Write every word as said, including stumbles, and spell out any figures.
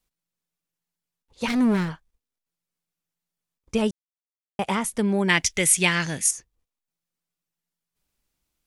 Januar. Der erste Monat des Jahres.